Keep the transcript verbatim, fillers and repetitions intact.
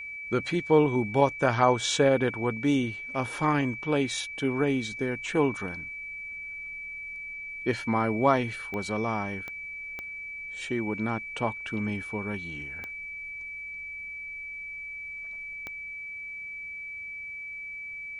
The people who bought the house said it would be a fine place to raise their children. If my wife was alive, she would not talk to me for a year.